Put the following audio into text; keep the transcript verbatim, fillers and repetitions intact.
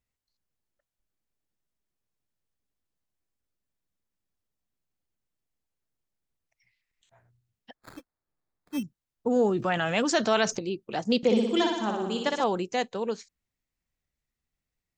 Uy, bueno, a mí me gustan todas las películas. Mi película favorita, favorita de todos los